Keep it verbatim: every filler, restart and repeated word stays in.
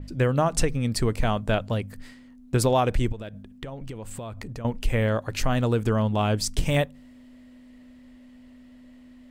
They're not taking into account that, like, there's a lot of people that don't give a fuck, don't care, are trying to live their own lives, can't